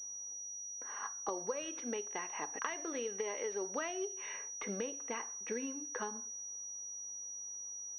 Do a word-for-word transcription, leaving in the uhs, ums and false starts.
A way to make that happen. I believe there is a way to make that dream come